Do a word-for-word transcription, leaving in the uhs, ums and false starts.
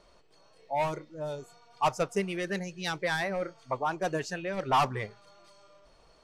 और आप सबसे निवेदन है कि यहाँ पे आए और भगवान का दर्शन लें और लाभ लें।